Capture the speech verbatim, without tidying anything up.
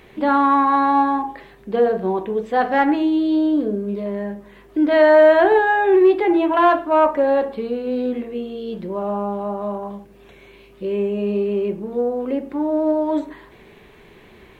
Donc, devant toute sa famille, de lui tenir la foi que tu lui dois. Et vous, l'épouse,